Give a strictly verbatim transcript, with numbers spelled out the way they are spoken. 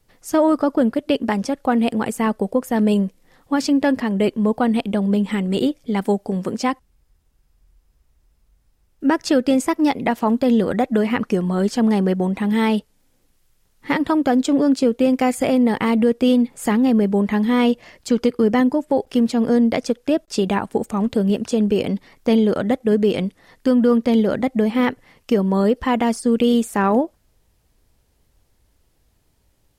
Seoul có quyền quyết định bản chất quan hệ ngoại giao của quốc gia mình. Washington khẳng định mối quan hệ đồng minh Hàn-Mỹ là vô cùng vững chắc. Bắc Triều Tiên xác nhận đã phóng tên lửa đất đối hạm kiểu mới trong ngày mười bốn tháng hai. Hãng thông tấn Trung ương Triều Tiên K C N A đưa tin, sáng ngày mười bốn tháng hai, Chủ tịch Ủy ban Quốc vụ Kim Jong-un đã trực tiếp chỉ đạo vụ phóng thử nghiệm trên biển tên lửa đất đối biển, tương đương tên lửa đất đối hạm, kiểu mới Padasuri sáu.